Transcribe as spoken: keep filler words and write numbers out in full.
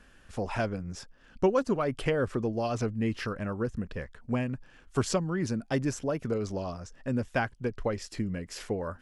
Full heavens. But what do I care for the laws of nature and arithmetic when, for some reason, I dislike those laws and the fact that twice two makes four?